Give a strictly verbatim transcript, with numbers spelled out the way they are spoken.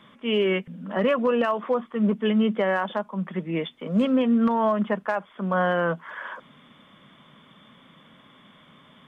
Regulile au fost îndeplinite așa cum trebuiește. Nimeni nu a încercat să mă